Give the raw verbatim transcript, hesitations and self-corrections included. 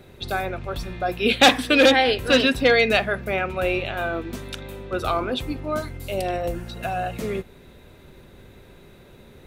Died in a horse and buggy accident. Right, so right. just hearing that her family um, was Amish before, and uh, hearing